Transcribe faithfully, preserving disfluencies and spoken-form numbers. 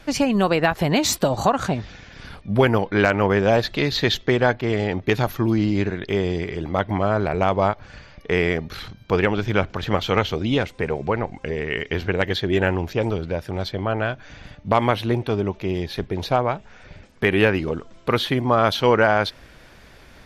No sé si hay novedad en esto, Jorge. Bueno, la novedad es que se espera que empiece a fluir eh, el magma, la lava, eh, podríamos decir las próximas horas o días, pero bueno, eh, es verdad que se viene anunciando desde hace una semana, va más lento de lo que se pensaba, pero ya digo, próximas horas...